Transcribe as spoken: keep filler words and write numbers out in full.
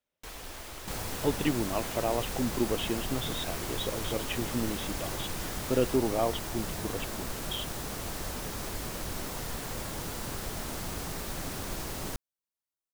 El tribunal farà les comprovacions necessàries als arxius municipals per atorgar els punts corresponents.